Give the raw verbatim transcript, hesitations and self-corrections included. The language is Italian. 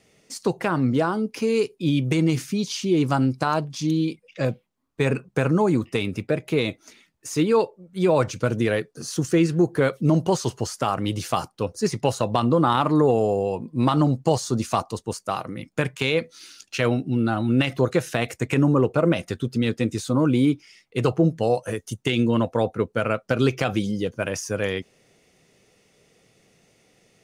Questo cambia anche i benefici e i vantaggi eh, per, per noi utenti, perché se io, io oggi, per dire, su Facebook non posso spostarmi di fatto, sì, sì, posso abbandonarlo, ma non posso di fatto spostarmi, perché c'è un, un, un network effect che non me lo permette, tutti i miei utenti sono lì e dopo un po' eh, ti tengono proprio per, per le caviglie, per essere...